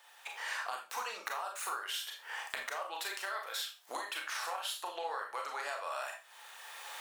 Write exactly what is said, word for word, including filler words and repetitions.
on putting God first, and God will take care of us. We're to trust the Lord, whether we have a